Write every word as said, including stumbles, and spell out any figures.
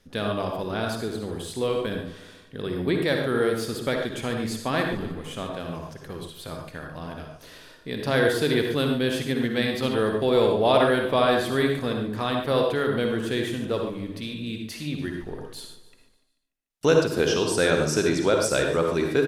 down off Alaska's North Slope, and nearly a week after a suspected Chinese spy balloon was shot down off the coast of South Carolina. The entire city of Flint, Michigan remains under a boil water advisory. Clinton Kleinfelter of member station W D E T reports. Flint officials say on the city's website roughly fifty